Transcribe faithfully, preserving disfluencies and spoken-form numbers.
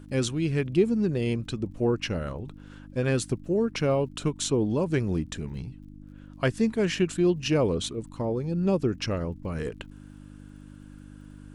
as we had given the name to the poor child, and as the poor child took so lovingly to me, I think I should feel jealous of calling another child by it.